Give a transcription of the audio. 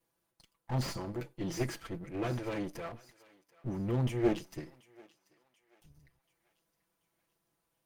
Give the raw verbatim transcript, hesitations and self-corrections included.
Ensemble, ils expriment l'Advaita ou non-dualité.